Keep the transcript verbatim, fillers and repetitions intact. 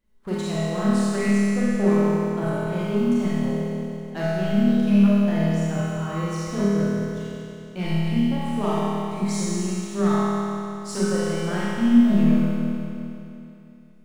which had once graced the portal of a pagan temple, again became a place of pious pilgrimage, and people flocked to Selim's rock, so that they might be near